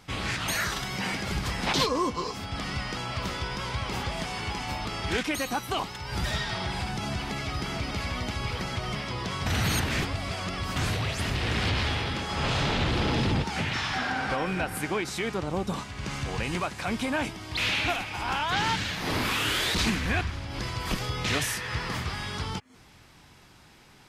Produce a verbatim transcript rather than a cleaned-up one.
受けて立つぞ。どんなすごいシュートだろうと俺には関係ない。よし。